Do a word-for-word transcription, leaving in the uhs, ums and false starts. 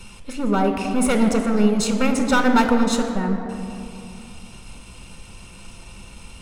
If you like, he said indifferently, and she ran to John and Michael and shook them.